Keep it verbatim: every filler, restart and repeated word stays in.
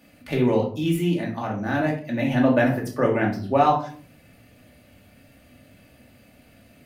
payroll easy and automatic, and they handle benefits programs as well.